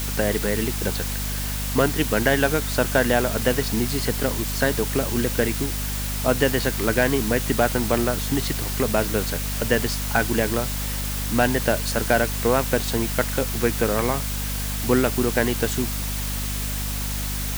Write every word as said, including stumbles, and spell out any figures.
तयारी भइरहेको रहेछ। मन्त्री भण्डारी लगायत सरकार ल्याला अध्यादेश निजी क्षेत्र उत्साहित होक्ला उल्लेख गरेको अध्यादेशक लगानी मैत्री वातावरण बन्ला सुनिश्चित होक्ला बाजल रहेछ। अध्यादेश आगु लाग्ला मान्यता सरकारक प्रभावकारीसँग कटक उपयुक्त रहला बोल्ला कुरोकानी तसु